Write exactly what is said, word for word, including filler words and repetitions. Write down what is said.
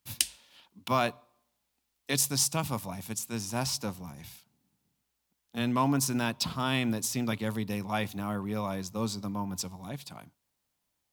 But it's the stuff of life. It's the zest of life. And moments in that time that seemed like everyday life, now I realize those are the moments of a lifetime.